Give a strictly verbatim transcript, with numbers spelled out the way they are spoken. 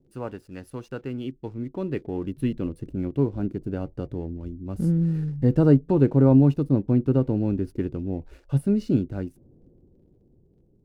実はですね、そうした点に一歩踏み込んでこうリツイートの責任を問う判決であったと思いまうす。ん。えーただ一方でこれはもう一つのポイントだと思うんですけれども、蓮見市に対